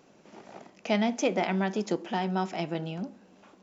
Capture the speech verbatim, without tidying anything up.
can I take the M R T to Plymouth Avenue